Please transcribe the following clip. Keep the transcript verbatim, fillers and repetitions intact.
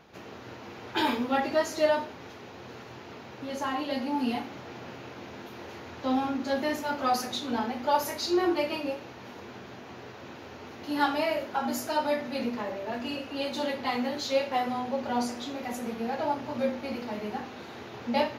Vertical stirrup ये सारी लगी हुई है। तो हम चलते हैं इसका क्रॉस सेक्शन बनाने। क्रॉस सेक्शन में हम देखेंगे कि हमें अब इसका विड्थ भी दिखाई देगा कि ये जो रेक्टेंगल शेप है वो हमको क्रॉस सेक्शन में कैसे दिखेगा, तो हमको विड्थ भी दिखाई देगा। डेप्थ